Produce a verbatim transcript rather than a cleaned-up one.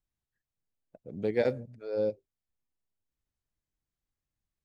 بجد.